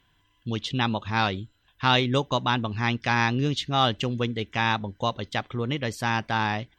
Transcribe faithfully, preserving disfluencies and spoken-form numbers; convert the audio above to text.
មួយឆ្នាំមកហើយហើយលោកក៏បានបង្ហាញការងឿងឆ្ងល់ជុំវិញដីកាបង្គាប់ឲ្យចាប់ខ្លួននេះដោយសារតែ